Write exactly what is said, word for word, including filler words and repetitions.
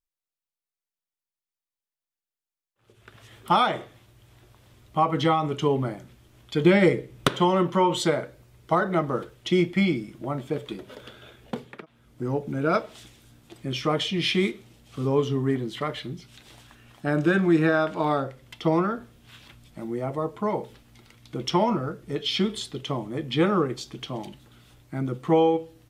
Hi, Papa John the Toolman. Today, Tool and Probe set, part number T P one fifty. We open it up, instruction sheet for those who read instructions, and then we have our toner and we have our probe. The toner, it shoots the tone, it generates the tone, and the probe